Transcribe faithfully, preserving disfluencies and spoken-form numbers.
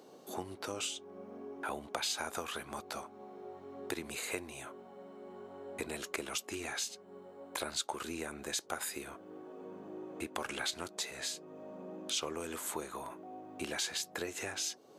juntos a un pasado remoto, primigenio, en el que los días transcurrían despacio y por las noches solo el fuego y las estrellas